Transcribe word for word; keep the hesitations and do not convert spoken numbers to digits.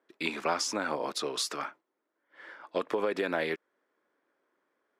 ich vlastného otcovstva. Odpovede na